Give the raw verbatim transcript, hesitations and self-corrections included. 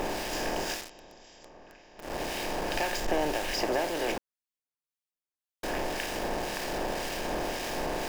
Как стендов, всегда буду